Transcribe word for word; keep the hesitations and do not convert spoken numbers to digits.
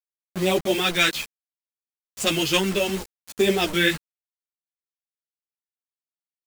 miał pomagać samorządom w tym, aby